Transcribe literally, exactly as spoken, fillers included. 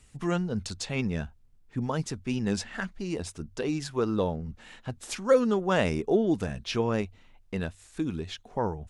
Brun and Titania, who might have been as happy as the days were long, had thrown away all their joy in a foolish quarrel.